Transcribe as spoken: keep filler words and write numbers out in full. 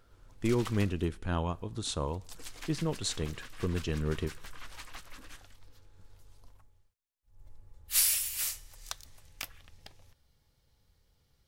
The augmentative power of the soul is not distinct from the generative.